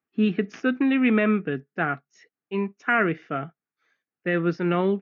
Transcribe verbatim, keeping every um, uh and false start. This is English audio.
He had suddenly remembered that in Tarifa there was an old